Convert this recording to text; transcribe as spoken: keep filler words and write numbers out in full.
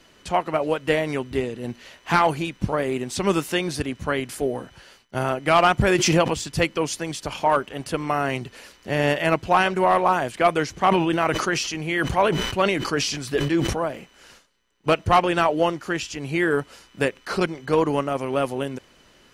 talk about what Daniel did and how he prayed and some of the things that he prayed for. Uh, God, I pray that you'd help us to take those things to heart and to mind and, and apply them to our lives. God, there's probably not a Christian here, probably plenty of Christians that do pray, but probably not one Christian here that couldn't go to another level in the